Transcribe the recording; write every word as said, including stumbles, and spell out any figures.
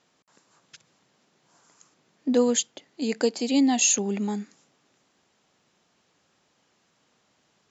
дождь екатерина шульман